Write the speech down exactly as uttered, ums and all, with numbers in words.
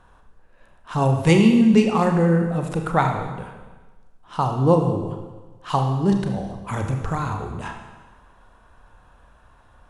How vain the ardor of the crowd! How low, how little are the proud!